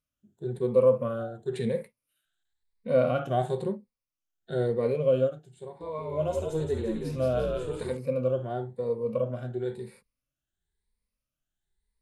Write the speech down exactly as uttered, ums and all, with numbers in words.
كنت بتدرب مع كوتش هناك. آه، قعدت معاه فترة. آه، بعدين غيرت بصراحة، وأنا أصلا فاضي تجري بس أنا شفت حد تاني أدرب معاه، ب- بدرب مع حد دلوقتي